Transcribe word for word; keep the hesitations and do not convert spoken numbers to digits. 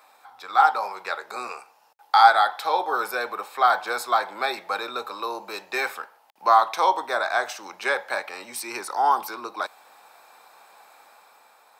July don't even got a gun. All right, October is able to fly just like May, but it look a little bit different. But October got an actual jetpack, and you see his arms, it look like